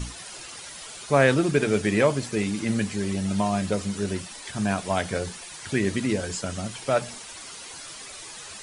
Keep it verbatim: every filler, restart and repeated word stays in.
play a little bit of a video. Obviously, imagery in the mind doesn't really come out like a clear video so much, but